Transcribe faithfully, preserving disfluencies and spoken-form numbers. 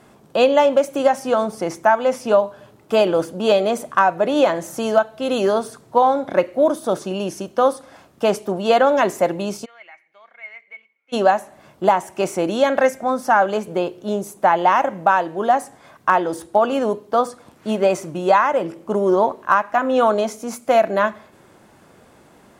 En la investigación se estableció que los bienes habrían sido adquiridos con recursos ilícitos que estuvieron al servicio de las dos redes delictivas, las que serían responsables de instalar válvulas a los poliductos y desviar el crudo a camiones cisterna